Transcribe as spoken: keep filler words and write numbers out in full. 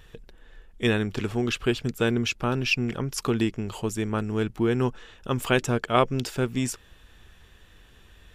In einem Telefongespräch mit seinem spanischen Amtskollegen José Manuel Bueno am Freitagabend verwies